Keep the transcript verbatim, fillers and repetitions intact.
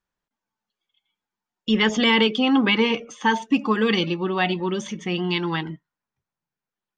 Idazlearekin bere Zazpi kolore liburuari buruz hitz egin genuen.